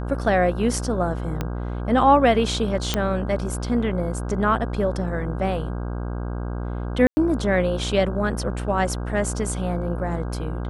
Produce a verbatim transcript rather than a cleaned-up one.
for Clara used to love him, and already she had shown that his tenderness did not appeal to her in vain. During the journey, she had once or twice pressed his hand in gratitude,